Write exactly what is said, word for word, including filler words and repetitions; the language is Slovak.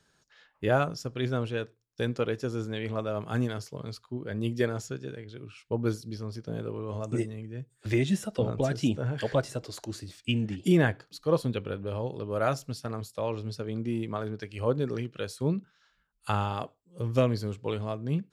Ja sa priznám, že ja tento reťazec nevyhľadávam ani na Slovensku a nikde na svete, takže už vôbec by som si to nedovolil hľadať Vie, niekde. Vieš, že sa to oplatí? Cestách. Oplatí sa to skúsiť v Indii. Inak, skoro som ťa predbehol, lebo raz sme sa nám stalo, že sme sa v Indii, mali sme taký hodne dlhý presun a veľmi sme už boli hladní